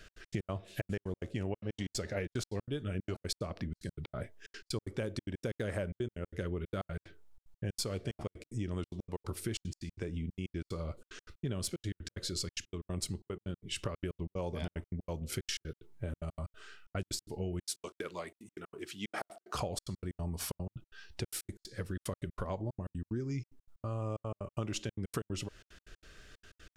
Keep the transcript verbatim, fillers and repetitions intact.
you know, and they were like, you know, what made you? He's like, I just learned it and I knew if I stopped, he was going to die. So like that dude, if that guy hadn't been there, that guy would have died. And so I think like, you know, there's a level of proficiency that you need as a, you know, especially in Texas, like you should be able to run some equipment. You should probably be able to weld. Yeah. I mean, I can weld and fix shit. And uh, I just have always looked at like, you know, if you have to call somebody on the phone to fix every fucking problem, are you really uh, understanding the framers?